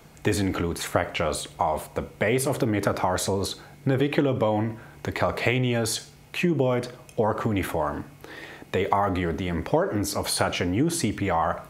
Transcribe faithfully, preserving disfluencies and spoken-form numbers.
This includes fractures of the base of the metatarsals, navicular bone, the calcaneus, cuboid or cuneiform. They argued the importance of such a new C P R